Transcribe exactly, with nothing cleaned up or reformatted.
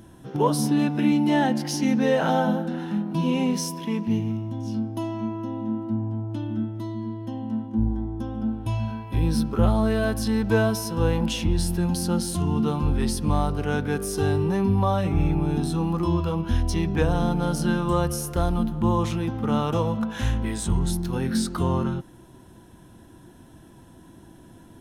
После принять к себе, а не истребить. Избрал я тебя своим чистым сосудом, весьма драгоценным моим изумрудом. Тебя называть станут Божий пророк из уст твоих скоро.